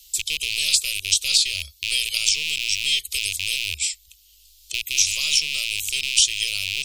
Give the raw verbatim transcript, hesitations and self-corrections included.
τομέα στα εργοστάσια με εργαζόμενους μη εκπαιδευμένους που τους βάζουν να ανεβαίνουν σε γερανούς